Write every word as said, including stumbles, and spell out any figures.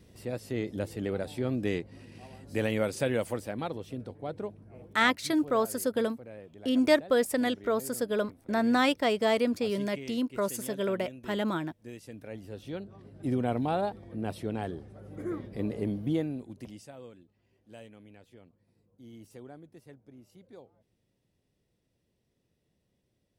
Se hace la celebración de, del aniversario de la Fuerza de Mar, doscientos cuatro. Action പ്രോസസ്സുകളും interpersonal പ്രോസസ്സുകളും നന്നായി കൈകാര്യം ചെയ്യുന്ന team പ്രോസസ്സുകളുടെ ഫലമാണ്.